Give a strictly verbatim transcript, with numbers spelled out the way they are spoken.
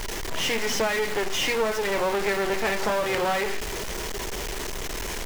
she decided that she wasn't able to give her the kind of quality of life